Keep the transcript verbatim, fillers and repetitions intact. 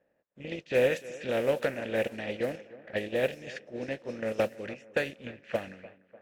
Ili ĉeestis la lokan lernejon kaj lernis kune kun la laboristaj infanoj.